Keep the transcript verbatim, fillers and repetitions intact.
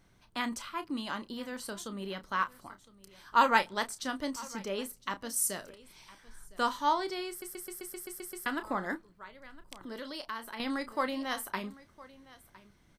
and tag me on either social media platform. All right, let's jump into today's episode. The holidays around the corner. Literally, as I am recording this, I'm